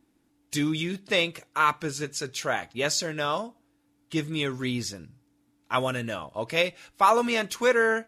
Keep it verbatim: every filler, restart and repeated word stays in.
Do you think opposites attract? Yes or no? Give me a reason. I want to know, okay? Follow me on Twitter